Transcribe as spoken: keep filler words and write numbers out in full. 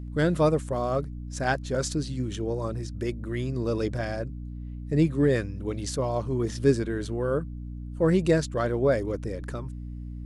Grandfather Frog sat just as usual on his big green lily pad, and he grinned when he saw who his visitors were, for he guessed right away what they had come for.